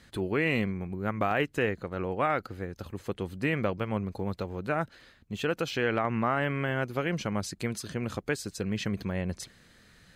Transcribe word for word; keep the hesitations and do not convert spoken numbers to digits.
פיטורים, גם בהייטק, אבל לא רק, ותחלופות עובדים בהרבה מאוד מקומות עבודה, נשאלת השאלה מה הם הדברים שהמעסיקים צריכים לחפש אצל מי שמתמיין אצלם.